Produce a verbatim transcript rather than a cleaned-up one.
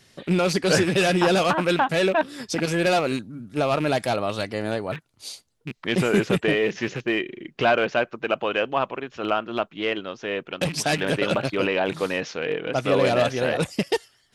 No se consideraría lavarme el pelo, se considera la- lavarme la calva, o sea que me da igual. Eso, eso te, sí, eso te- claro, exacto, te la podrías mojar porque te estás lavando la piel, no sé, de pronto Exacto. posiblemente hay un vacío legal con eso, eh, Vacío estuvo legal, buena vacío esa, legal. eh.